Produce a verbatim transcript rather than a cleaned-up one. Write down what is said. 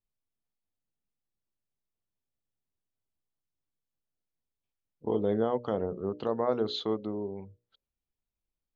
Pô, legal, cara. Eu trabalho, eu sou do,